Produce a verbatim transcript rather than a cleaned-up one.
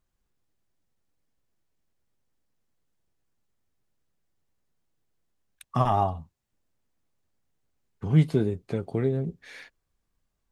ああ、ドイツで言ったらこれ、